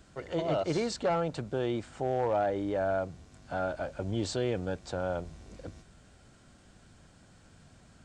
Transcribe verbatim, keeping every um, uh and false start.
It, it is going to be for a, uh, a, a museum that uh,